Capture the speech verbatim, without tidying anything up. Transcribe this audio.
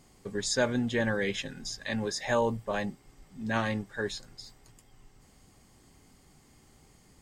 over seven generations and was held by nine persons.